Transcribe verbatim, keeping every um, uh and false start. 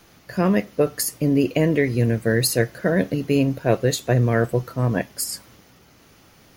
Comic books in the Ender universe are currently being published by Marvel Comics.